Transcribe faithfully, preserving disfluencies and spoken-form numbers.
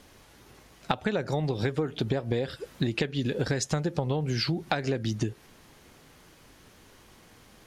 Après la grande révolte berbère, les Kabyles restent indépendants du joug Aglabide.